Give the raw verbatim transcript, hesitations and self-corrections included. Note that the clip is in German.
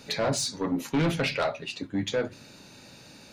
wurden früher verstaatlichte Güter